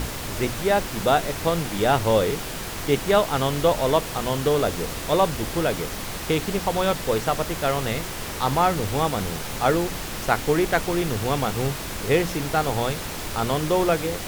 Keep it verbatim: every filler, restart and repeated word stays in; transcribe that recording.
যেতিয়া কিবা এখন বিয়া হয় তেতিয়াও আনন্দ অলপ আনন্দও লাগে অলপ দুখো লাগে সেইখিনি সময়ত পইচা পাতি কাৰণে আমাৰ নোহোৱা মানুহ আৰু চাকৰি তাকৰি নোহোৱা মানুহ ঢেৰ চিন্তা নহয় আনন্দও লাগে